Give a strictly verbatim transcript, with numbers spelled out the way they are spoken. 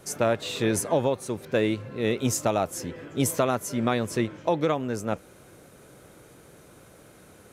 stać z owoców tej instalacji, instalacji mającej ogromne znaczenie.